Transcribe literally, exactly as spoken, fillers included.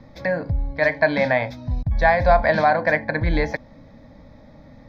character लेना है, चाहे तो आप एल्वारो कैरेक्टर भी ले सकते